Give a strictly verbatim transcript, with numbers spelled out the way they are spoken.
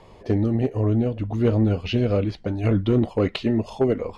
Il a été nommé en l'honneur du gouverneur général espagnol Don Joaquim Rovellor.